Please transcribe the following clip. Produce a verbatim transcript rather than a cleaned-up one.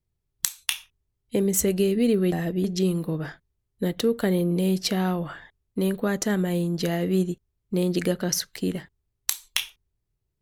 Emisege ebiri bwe abijingoba, natuuka ne neekyawa, ne nkwata amayinja abiri ne njigakasukira.